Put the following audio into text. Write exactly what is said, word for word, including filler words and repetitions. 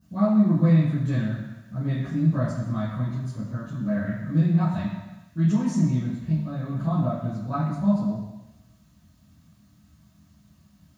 While we were waiting for dinner, I made a clean breast of my acquaintance with her to Larry, omitting nothing, rejoicing even to paint my own conduct as black as possible.